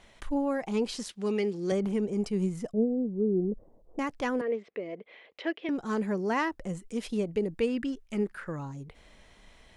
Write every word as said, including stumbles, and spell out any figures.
Poor, anxious woman led him into his own room, sat down on his bed, took him on her lap as if he had been a baby, and cried.